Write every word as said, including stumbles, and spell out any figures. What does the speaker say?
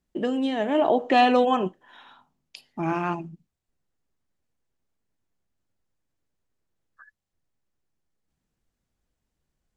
đương nhiên là rất là ok luôn. Wow.